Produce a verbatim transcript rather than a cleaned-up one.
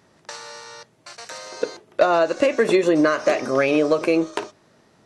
Uh, the paper is usually not that grainy looking.